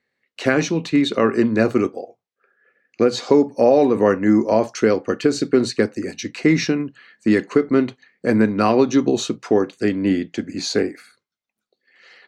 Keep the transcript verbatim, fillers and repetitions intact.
Casualties are inevitable. Let's hope all of our new off-trail participants get the education, the equipment, and the knowledgeable support they need to be safe.